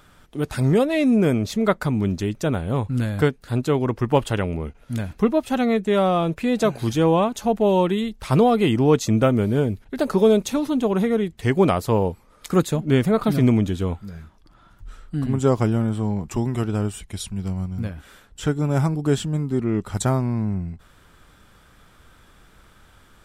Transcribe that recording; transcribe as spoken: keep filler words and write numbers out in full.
왜 당면에 있는 심각한 문제 있잖아요. 네. 그 단적으로 불법 촬영물. 네. 불법 촬영에 대한 피해자 구제와 처벌이 단호하게 이루어진다면은 일단 그거는 최우선적으로 해결이 되고 나서 그렇죠. 네, 생각할 네. 수 있는 문제죠. 네. 음. 그 문제와 관련해서 좋은 결이 다를 수 있겠습니다만은 네. 최근에 한국의 시민들을 가장